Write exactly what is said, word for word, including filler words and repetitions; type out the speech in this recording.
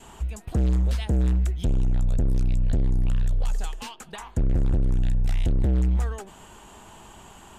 fucking play with that. You know what fucking watch her up, dog. Murder.